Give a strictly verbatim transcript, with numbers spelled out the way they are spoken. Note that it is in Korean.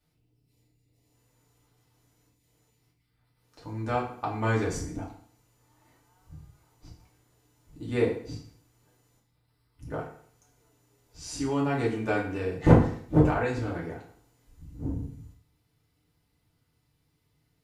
정답 안마의자였습니다. 이게 그러니까 시원하게 해준다는데 다른 시원하게야.